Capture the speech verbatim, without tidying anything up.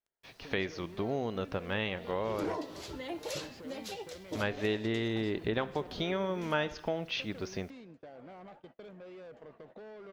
que fez o Duna também agora. Mas ele, ele é um pouquinho mais contido, assim.